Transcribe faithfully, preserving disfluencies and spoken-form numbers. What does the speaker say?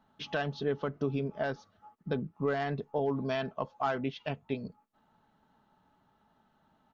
Times referred to him as "the grand old man of Irish acting".